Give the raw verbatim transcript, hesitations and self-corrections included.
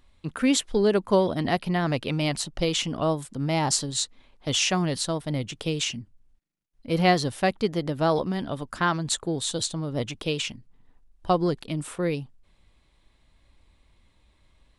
Increased political and economic emancipation of the masses has shown itself in education. It has affected the development of a common school system of education, public and free.